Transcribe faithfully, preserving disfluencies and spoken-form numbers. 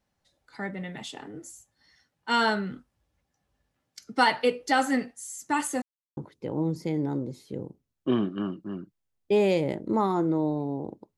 carbon emissions. Um, but it doesn't specify. なくて温泉なんですよ。うんうんうん。で、まああの